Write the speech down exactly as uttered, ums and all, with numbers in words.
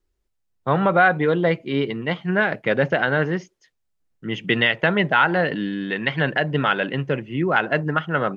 هم بقى بيقول لك ايه، ان احنا كداتا اناليست مش بنعتمد على ال... ان احنا نقدم على الانترفيو على قد ما احنا ما